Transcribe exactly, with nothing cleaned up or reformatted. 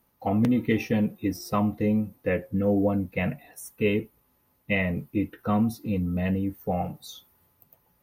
Communication is something that no one can escape, and it comes in many forms.